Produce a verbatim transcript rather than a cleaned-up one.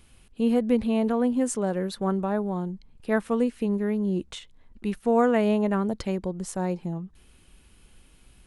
He had been handling his letters one by one, carefully fingering each, before laying it on the table beside him.